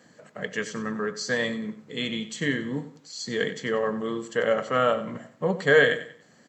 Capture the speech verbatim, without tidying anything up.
I just remember it saying eighty-two, C I T R moved to F M. Okay.